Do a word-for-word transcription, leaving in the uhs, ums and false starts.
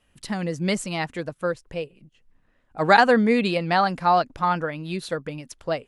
tone is missing after the first page, a rather moody and melancholic pondering usurping its place.